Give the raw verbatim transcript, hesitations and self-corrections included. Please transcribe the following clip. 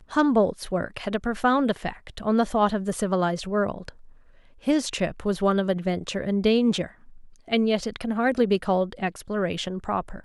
Humboldt's work had a profound effect on the thought of the civilized world. His trip was one of adventure and danger, and yet it can hardly be called exploration proper.